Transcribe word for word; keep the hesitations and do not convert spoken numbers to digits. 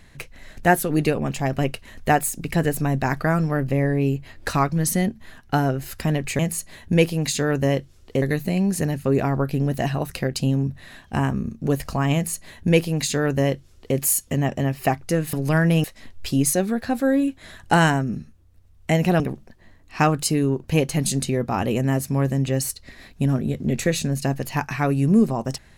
That's what we do at One Tribe. Like, that's because it's my background. We're very cognizant of kind of trans, making sure that trigger things. And if we are working with a healthcare team um, with clients, making sure that it's an, an effective learning piece of recovery um, and kind of how to pay attention to your body. And that's more than just, you know, nutrition and stuff. It's how, how you move all the time.